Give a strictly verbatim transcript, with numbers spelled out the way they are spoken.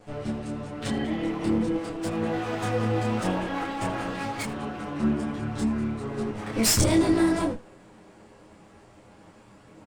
You're standing on a